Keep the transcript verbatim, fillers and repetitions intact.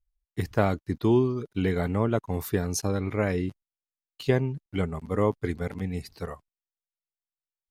Esta actitud le ganó la confianza del rey, quien lo nombró primer ministro.